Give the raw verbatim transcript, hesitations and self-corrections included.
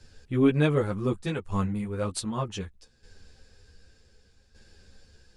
You would never have looked in upon me without some object.